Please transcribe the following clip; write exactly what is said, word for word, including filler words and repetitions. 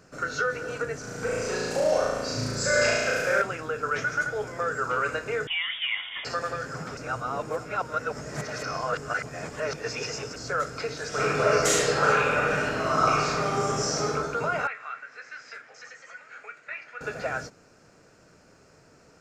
preserving even its basest forms. Search the barely literate triple murderer in the near surreptitiously placed. My hypothesis is simple. When faced with the task